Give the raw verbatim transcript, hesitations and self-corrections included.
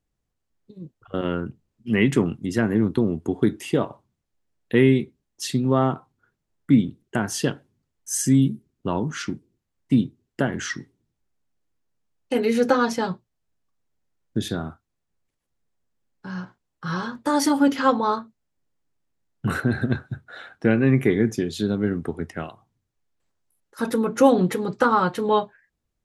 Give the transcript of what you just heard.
嗯，呃，哪种以下哪种动物不会跳？A. 青蛙，B. 大象，C. 老鼠，D. 袋鼠。肯定是大象就是啊，啊啊！大象会跳吗？对啊，那你给个解释，它为什么不会跳？它这么重，这么大，这么